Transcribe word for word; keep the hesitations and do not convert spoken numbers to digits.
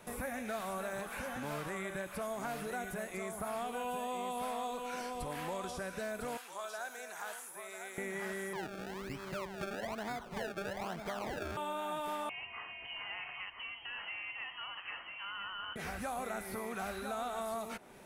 حسین داره، مرید تو حضرت عیسی و تو مرشد روح الامین هستی. یا رسول الله